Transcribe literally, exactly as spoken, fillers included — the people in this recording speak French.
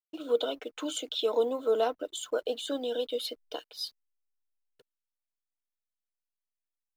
Il voudrait que tout ce qui est renouvelable soit exonéré de cette taxe.